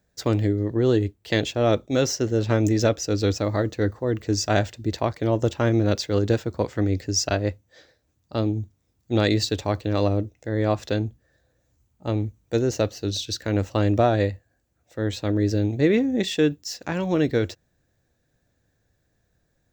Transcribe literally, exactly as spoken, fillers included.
Someone who really can't shut up. Most of the time these episodes are so hard to record because I have to be talking all the time, and that's really difficult for me because I, um, I'm not used to talking out loud very often. Um, but this episode's just kind of flying by for some reason. Maybe I should, I don't want to go to